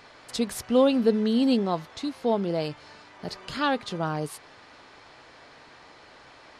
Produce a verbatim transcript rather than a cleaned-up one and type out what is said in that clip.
to exploring the meaning of two formulae that characterize